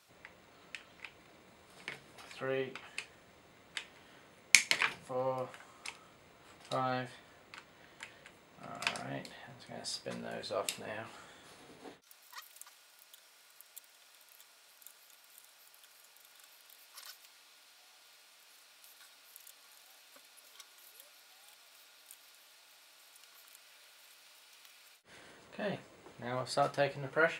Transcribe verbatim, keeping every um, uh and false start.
three, four, five. Alright, I'm just going to spin those off now. Okay, now I'll start taking the pressure.